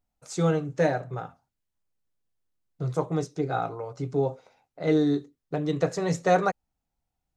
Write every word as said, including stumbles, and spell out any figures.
azione interna. Non so come spiegarlo, tipo è l'ambientazione esterna